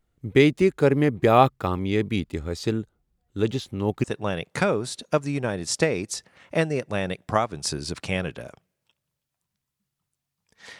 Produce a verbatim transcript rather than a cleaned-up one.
بیٚیہِ تہِ کٔر مےٚ بیٛاکھ کامیٲبی تہِ حٲصِل لٔجِس نوکری Atlantic coast of the United States and the Atlantic provinces of Canada.